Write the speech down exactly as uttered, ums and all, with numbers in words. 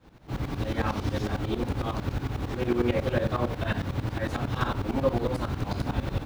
พยายามเป็นแบบนี้ผมก็ไม่รู้ไงก็เลยต้องใช้ซักผ้าผมก็คงต้องสั่งทองไปเลย